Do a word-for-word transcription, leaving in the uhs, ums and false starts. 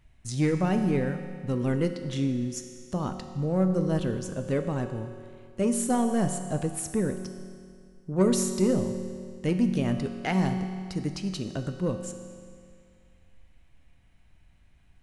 Year by year, the learned Jews thought more of the letters of their Bible. They saw less of its spirit. Worse still, they began to add to the teaching of the books